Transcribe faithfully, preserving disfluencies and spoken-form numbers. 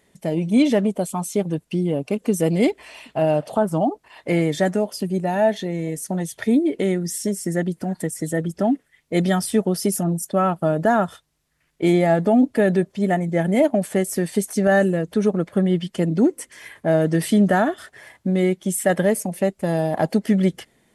À Hugui, j'habite à Saint-Cyr depuis euh, quelques années, euh, trois ans, et j'adore ce village et son esprit, et aussi ses habitantes et ses habitants, et bien sûr aussi son histoire euh, d'art. Et euh, donc, euh, depuis l'année dernière, on fait ce festival euh, toujours le premier week-end d'août euh, de films d'art, mais qui s'adresse en fait euh, à tout public.